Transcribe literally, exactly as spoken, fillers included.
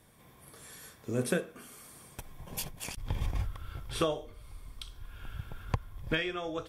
So that's it. So now you know what